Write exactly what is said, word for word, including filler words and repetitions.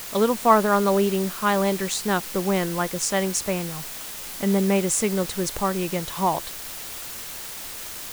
A little farther on the leading, Highlander snuffed the wind like a setting spaniel, and then made a signal to his party again to halt.